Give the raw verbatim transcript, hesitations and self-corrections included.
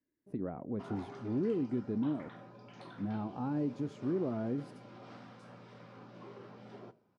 route, which is really good to know. Now, I just realized